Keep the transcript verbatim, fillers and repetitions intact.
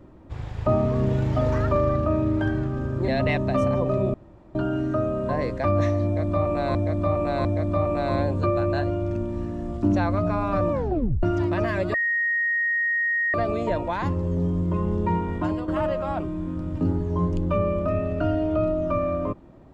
Nhà đẹp tại xã Hồng Thu. Đây các các con các con các con dân bản đây. Chào các con. Bán hàng chỗ này nguy hiểm quá. Bán chỗ khác đi con.